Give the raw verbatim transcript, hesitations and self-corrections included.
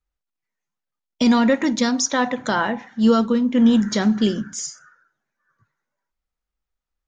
In order to jump start a car, you are going to need jump leads.